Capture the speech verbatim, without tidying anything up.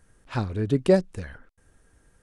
How did it get there?